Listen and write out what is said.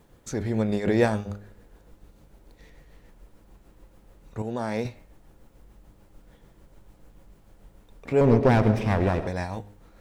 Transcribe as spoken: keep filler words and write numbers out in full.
สื่อพิมพ์วันนี้หรือยังรู้ไหมเรื่องนี้กลายเป็นข่าวใหญ่ไปแล้ว